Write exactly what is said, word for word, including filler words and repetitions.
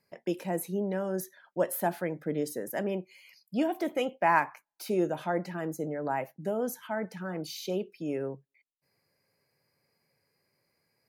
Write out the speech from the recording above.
because he knows what suffering produces. I mean, you have to think back to the hard times in your life. Those hard times shape you.